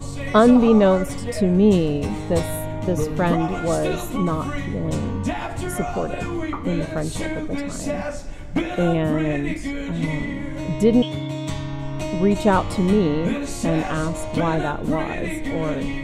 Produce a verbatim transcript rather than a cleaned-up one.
Unbeknownst to me, this this friend was not feeling supported in the friendship at the time, and um, didn't reach out to me and ask why that was, or